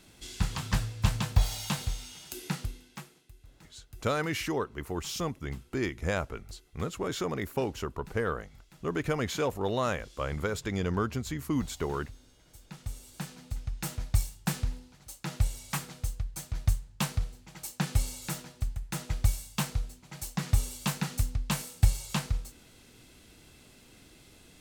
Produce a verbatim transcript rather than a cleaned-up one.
Time is short before something big happens, and that's why so many folks are preparing. They're becoming self-reliant by investing in emergency food storage,